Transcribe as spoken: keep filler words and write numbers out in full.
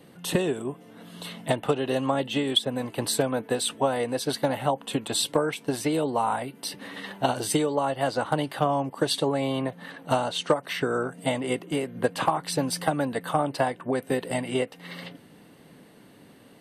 two and put it in my juice and then consume it this way. And this is going to help to disperse the zeolite. Uh, zeolite has a honeycomb crystalline uh, structure, and it, it the toxins come into contact with it, and it